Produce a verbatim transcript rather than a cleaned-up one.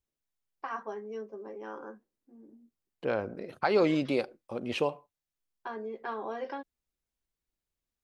大环境怎么样啊？嗯。对，还有一点，哦，你说。啊，您啊，我刚。